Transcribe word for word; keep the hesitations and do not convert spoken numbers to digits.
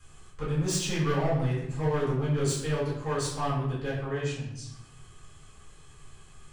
But in this chamber only, the color of the windows failed to correspond with the decorations.